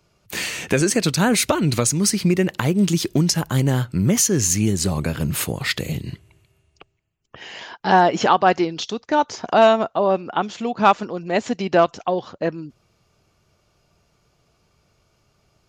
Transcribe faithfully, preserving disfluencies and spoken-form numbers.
Das ist ja total spannend. Was muss ich mir denn eigentlich unter einer Messeseelsorgerin vorstellen? Äh, ich arbeite in Stuttgart äh, am Flughafen und Messe, die dort auch ähm,